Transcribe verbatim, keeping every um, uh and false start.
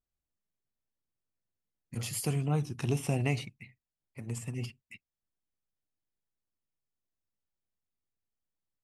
مانشستر يونايتد كان لسه ناشئ. كان لسه ناشئ.